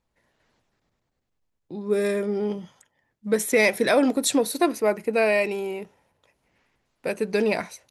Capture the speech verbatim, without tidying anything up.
و بس يعني في الاول ما كنتش مبسوطه، بس بعد كده يعني بقت الدنيا احسن.